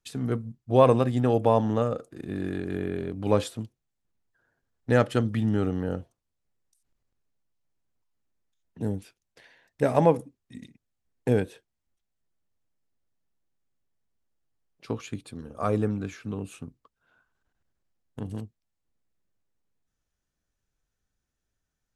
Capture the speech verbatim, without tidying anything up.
İşte ve bu aralar yine o bağımlılığa e, bulaştım. Ne yapacağım bilmiyorum ya. Evet. Ya ama e, evet, çok çektim ya. Ailemde şunda olsun. Hı hı.